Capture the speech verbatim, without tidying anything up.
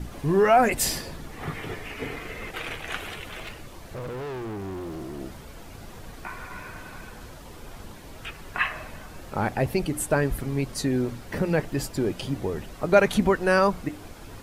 Right. Oh. I, I think it's time for me to connect this to a keyboard. I've got a keyboard now.